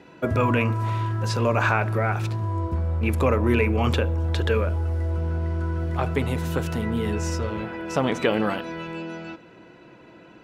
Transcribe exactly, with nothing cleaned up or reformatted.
Building, it's a lot of hard graft. You've got to really want it to do it. I've been here for fifteen years, so something's going right.